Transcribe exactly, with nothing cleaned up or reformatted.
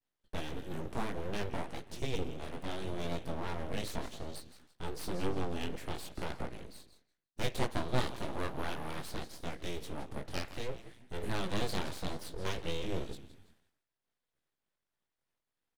And it's important to remember the key in evaluating the water resources on Sonoma Land Trust properties. They took a look at what water assets their deeds were protecting and how those assets might be used.